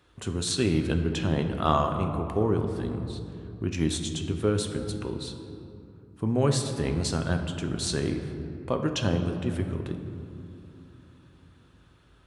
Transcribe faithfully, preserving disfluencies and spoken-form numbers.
To receive and retain are incorporeal things, reduced to diverse principles. For moist things are apt to receive, but retain with difficulty.